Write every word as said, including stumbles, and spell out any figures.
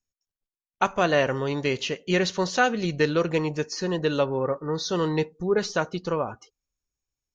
A Palermo, invece, i responsabili dell'organizzazione del lavoro non sono neppure stati trovati.